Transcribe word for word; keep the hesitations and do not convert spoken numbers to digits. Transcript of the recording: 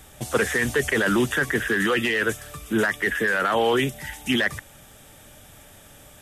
presente que la lucha que se dio ayer, la que se dará hoy y la